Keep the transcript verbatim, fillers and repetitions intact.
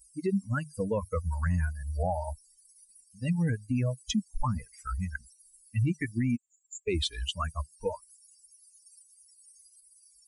He didn't like the look of Moran and Wall. They were a deal too quiet for him, and he could read faces like a book.